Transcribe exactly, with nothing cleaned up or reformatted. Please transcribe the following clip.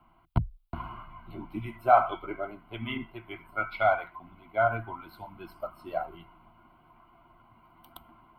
È utilizzato prevalentemente per tracciare e comunicare con le sonde spaziali.